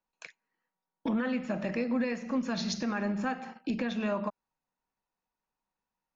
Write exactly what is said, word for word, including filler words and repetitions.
Ona litzateke gure hezkuntza sistemarentzat ikasleok